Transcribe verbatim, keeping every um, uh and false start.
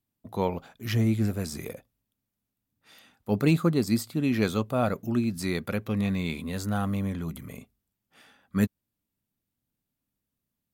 úkol, že ich zväzie. Po príchode zistili, že zo pár ulíc je preplnených neznámymi ľuďmi.